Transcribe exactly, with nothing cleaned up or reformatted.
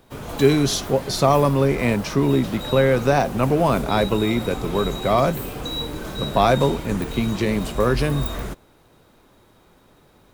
Do solemnly and truly declare that, number one, I believe that the Word of God, the Bible in the King James Version,